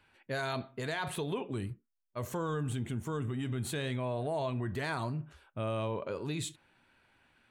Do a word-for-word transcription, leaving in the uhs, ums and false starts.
Um, it absolutely affirms and confirms what you've been saying all along. We're down uh, at least